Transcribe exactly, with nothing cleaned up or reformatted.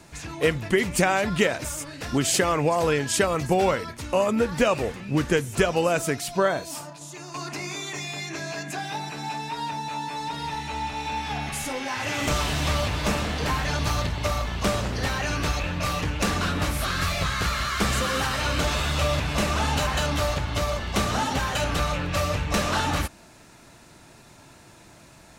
and big-time guests with Sean Whalley and Sean Boyd on The Double with the Double S Express.